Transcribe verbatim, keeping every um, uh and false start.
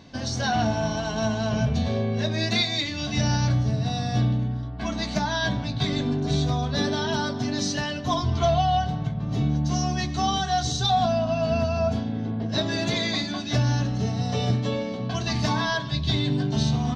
Debería odiarte por dejarme que en tu soledad tienes el control de todo mi corazón. Debería odiarte por dejarme que en tu soledad